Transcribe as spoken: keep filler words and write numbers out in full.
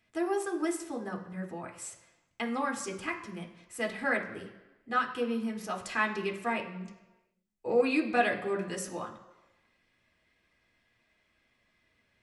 There was a wistful note in her voice, and Lawrence, detecting it, said hurriedly, not giving himself time to get frightened, "Oh, you better go to this one."